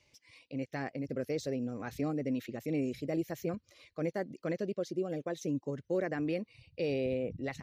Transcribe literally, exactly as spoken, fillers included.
en, esta, en este proceso de innovación, de tecnificación y de digitalización, con, esta, con estos dispositivos en el cual se incorpora también eh, las